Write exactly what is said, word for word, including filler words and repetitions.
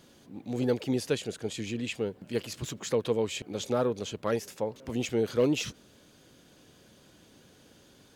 Mówi nam, kim jesteśmy, skąd się wzięliśmy, w jaki sposób kształtował się nasz naród, nasze państwo. Powinniśmy chronić